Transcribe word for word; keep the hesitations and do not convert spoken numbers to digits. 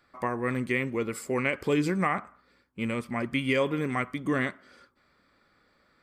our running game, whether Fournette plays or not. You know, it might be Yeldon, it might be Grant.